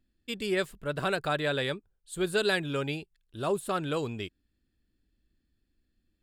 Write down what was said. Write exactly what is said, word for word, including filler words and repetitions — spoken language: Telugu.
ఐటిటిఎఫ్ ప్రధాన కార్యాలయం స్విట్జర్లాండ్లోని లౌసాన్లో ఉంది.